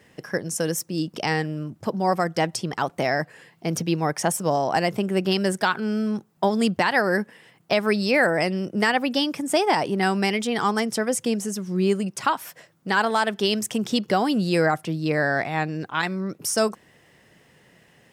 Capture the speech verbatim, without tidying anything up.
the curtain, so to speak, and put more of our dev team out there and to be more accessible. And I think the game has gotten only better every year. And not every game can say that. You know, managing online service games is really tough. Not a lot of games can keep going year after year. And I'm so